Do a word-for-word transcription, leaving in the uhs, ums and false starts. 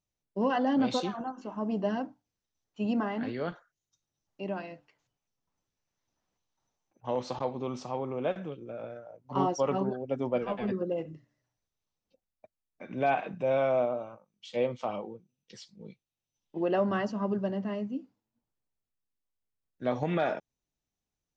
وهو قال لها انا ماشي. طالع انا وصحابي دهب، تيجي معانا؟ ايوه. ايه رأيك؟ هو صحابه دول صحابه الولاد ولا اه، جروب برضه صحاب ولاد صحاب وبنات؟ الولاد. لا ده مش هينفع اقول اسمه ايه. ولو معاه صحاب البنات عادي؟ لو هم